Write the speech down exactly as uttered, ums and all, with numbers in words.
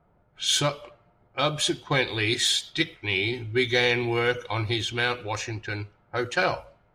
Subsequently, Stickney began work on his Mount Washington Hotel.